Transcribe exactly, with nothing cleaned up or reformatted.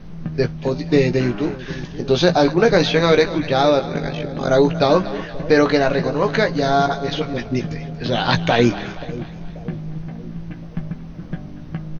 de, Spotify- de, de YouTube. Entonces, alguna canción habré escuchado, alguna canción me habrá gustado, pero que la reconozca ya eso es mentirte. O sea, hasta ahí.